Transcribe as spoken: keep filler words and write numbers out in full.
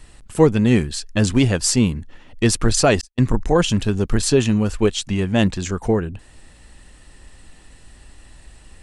For the news, as we have seen, is precise in proportion to the precision with which the event is recorded.